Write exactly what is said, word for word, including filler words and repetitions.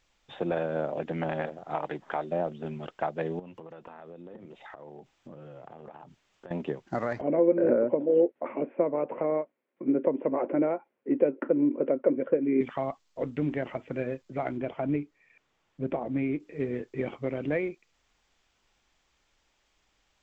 ስለ ዕድመ አቅሪብ ካለ አብዘን መርካባይ እውን ብረት ሃበለይ መስሐው አብርሃም thank you أنا ونقوم حساباتها نتم سمعتنا يتقم يتقم خلي الخا عدم غير حسنة زعن غير خني بطعمي يخبر لي